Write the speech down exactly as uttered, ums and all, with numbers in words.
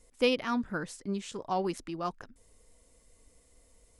Stay at Elmhurst, and you shall always be welcome.